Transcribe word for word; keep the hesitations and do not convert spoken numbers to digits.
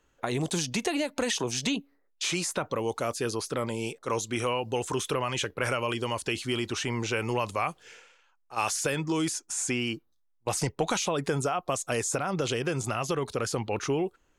A jemu to vždy tak nejak prešlo, vždy. Čistá provokácia zo strany Crosbyho, bol frustrovaný, však prehrávali doma v tej chvíli, tuším, že nula dva. A Saint Louis si vlastne pokašľali ten zápas a je sranda, že jeden z názorov, ktoré som počul,